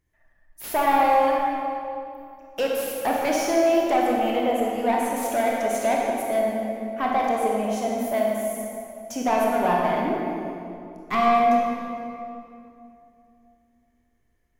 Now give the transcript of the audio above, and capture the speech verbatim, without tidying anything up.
So it's officially designated as a U S Historic District. It's been had that designation since two thousand eleven. And